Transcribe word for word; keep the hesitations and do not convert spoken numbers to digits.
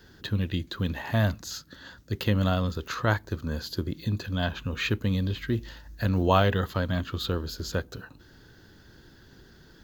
opportunity to enhance the Cayman Islands' attractiveness to the international shipping industry and wider financial services sector.